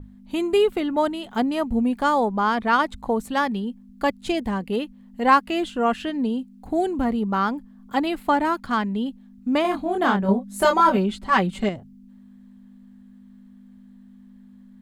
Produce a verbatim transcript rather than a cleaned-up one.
હિન્દી ફિલ્મોની અન્ય ભૂમિકાઓમાં રાજ ખોસલાની કચ્ચે ધાગે, રાકેશ રોશનની ખૂન ભરી માંગ અને ફરાહ ખાનની મૈં હૂં નાનો સમાવેશ થાય છે.